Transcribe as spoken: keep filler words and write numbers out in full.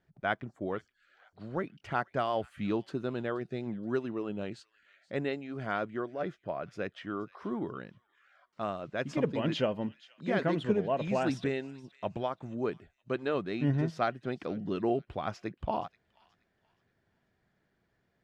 back and forth. Great tactile feel to them and everything. Really, really nice. And then you have your life pods that your crew are in. Uh, that's you get a bunch that, of them. Yeah, it comes they could with have a lot of easily plastic. Been a block of wood, but no, they mm-hmm. decided to make a little plastic pod.